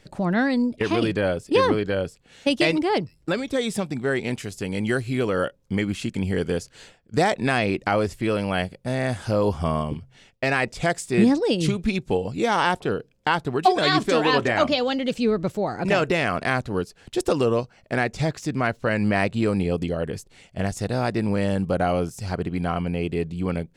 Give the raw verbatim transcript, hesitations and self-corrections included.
corner. And It hey, really does. Yeah, it really does. They getting and good. Let me tell you something very interesting. And your healer, maybe she can hear this. That night, I was feeling like, eh, ho-hum. And I texted really? two people. Yeah, after afterwards. You oh, know, after, you feel a little after. down. Okay, I wondered if you were before. Okay. No, down afterwards. Just a little. And I texted my friend Maggie O'Neill, the artist. And I said, oh, I didn't win, but I was happy to be nominated. You want to